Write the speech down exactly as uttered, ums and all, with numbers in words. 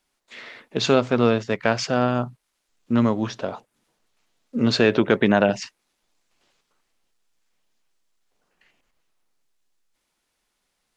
Eso de hacerlo desde casa no me gusta. No sé, ¿tú qué opinarás?